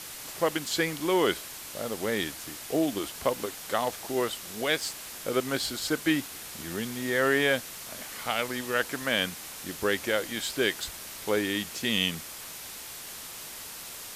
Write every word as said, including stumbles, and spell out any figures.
Club in Saint Louis. By the way, it's the oldest public golf course west of the Mississippi. You're in the area, I highly recommend you break out your sticks, play eighteen.